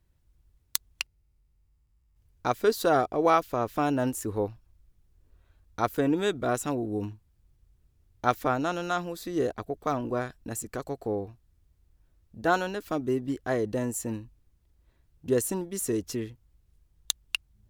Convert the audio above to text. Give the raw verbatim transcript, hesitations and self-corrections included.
Afasu a ɔwɔ afaafa anan si hɔ. Afaanu ebaasa wowɔ mu. Afaanan no n'ahosu yɛ akokɔ angua na sika kɔkɔɔ. Dan no ne fa beebi ayɛ dansin. Duasin bi si ekyir.